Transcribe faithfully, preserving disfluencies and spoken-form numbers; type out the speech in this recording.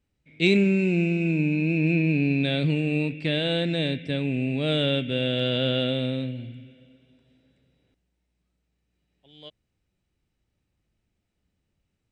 إنه كان توابا.